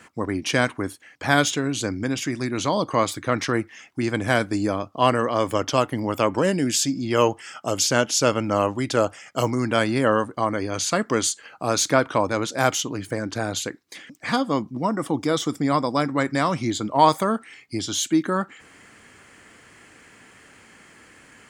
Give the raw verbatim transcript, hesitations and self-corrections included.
where we chat with pastors and ministry leaders all across the country. We even had the uh, honor of uh, talking with our brand new C E O of Sat seven, uh, Rita El-Munayyer, on a uh, Cyprus uh, Skype call. That was absolutely fantastic. Have a wonderful guest with me on the line right now. He's an author. He's a speaker.